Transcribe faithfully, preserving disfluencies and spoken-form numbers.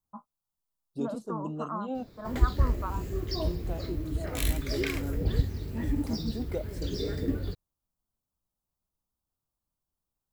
Ya Jadi itu, uh, sebenarnya istilahnya aku lupa lagi. kita itu sama dengan ikan juga sebenarnya.